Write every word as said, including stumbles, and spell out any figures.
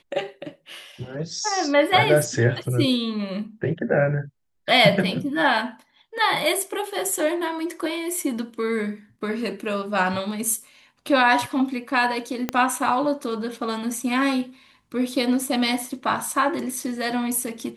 É, Mas mas vai é dar isso, certo, né? assim. Tem que dar, né? É, tem que dar. Não, esse professor não é muito conhecido por, por reprovar, não, mas o que eu acho complicado é que ele passa a aula toda falando assim, ai, porque no semestre passado eles fizeram isso aqui